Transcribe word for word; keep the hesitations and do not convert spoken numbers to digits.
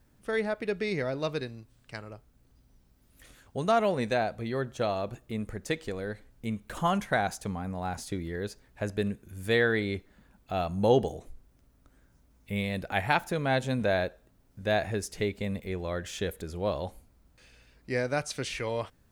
very happy to be here. I love it in Canada. Well, not only that, but your job in particular, in contrast to mine the last two years, has been very uh, mobile. And I have to imagine that that has taken a large shift as well. Yeah, that's for sure.